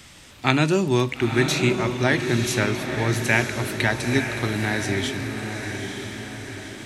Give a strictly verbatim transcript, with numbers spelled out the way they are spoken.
Another work to which he applied himself was that of Catholic colonization.